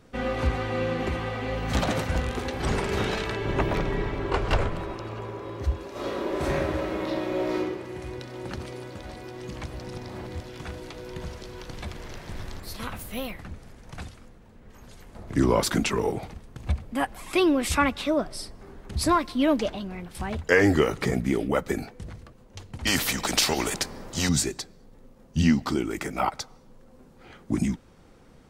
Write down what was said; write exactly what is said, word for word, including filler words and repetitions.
It's not fair. You lost control. That thing was trying to kill us. It's not like you don't get anger in a fight. Anger can be a weapon. If you control it, use it. You clearly cannot. When you